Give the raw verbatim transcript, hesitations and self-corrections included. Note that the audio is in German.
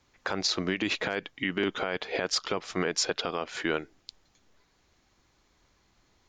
Kann zu Müdigkeit, Übelkeit, Herzklopfen et cetera führen.